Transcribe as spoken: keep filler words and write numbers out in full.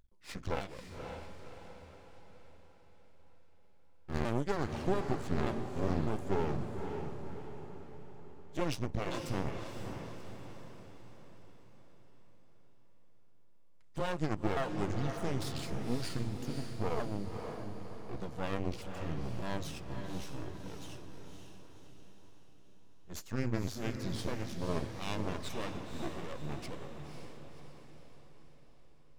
Chicago. And we got a corporate film with uh, Josh Napolitano talking about what he thinks is the solution to the problem of the violence between Hamas and Israel. It's three minutes and eighteen seconds long. I'm not trying to do that much of it.